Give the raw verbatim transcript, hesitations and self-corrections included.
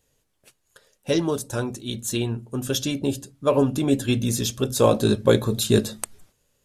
Helmut tankt E zehn und versteht nicht, warum Dimitri diese Spritsorte boykottiert.